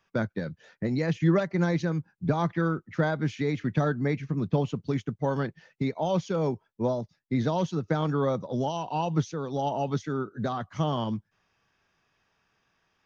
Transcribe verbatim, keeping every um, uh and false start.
effective. And yes, you recognize him, Doctor Travis Yates, retired major from the Tulsa Police Department. He also, well, he's also the founder of law officer law officer dot com.